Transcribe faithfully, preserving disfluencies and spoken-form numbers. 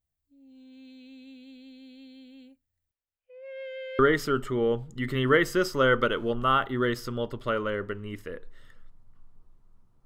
Eraser tool. You can erase this layer, but it will not erase the multiply layer beneath it.